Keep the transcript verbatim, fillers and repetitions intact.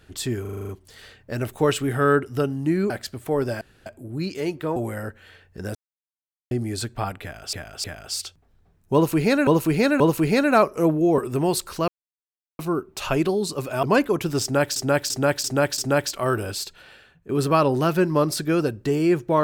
two. And of course, we heard the new X before that. We Ain't Going Nowhere, and that's a music podcast. Cast, cast. Well, if we handed, well, if we handed, well, if we handed out an award, the most clever titles of albums, I might go to this next, next, next, next, next artist. It was about eleven months ago that Dave Bar.